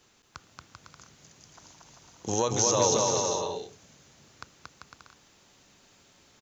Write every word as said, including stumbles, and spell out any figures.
Вокзал.